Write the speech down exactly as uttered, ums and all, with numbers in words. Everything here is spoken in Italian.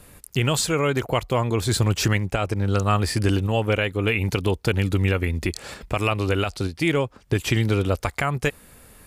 I nostri eroi del quarto angolo si sono cimentati nell'analisi delle nuove regole introdotte nel duemilaventi, parlando dell'atto di tiro, del cilindro dell'attaccante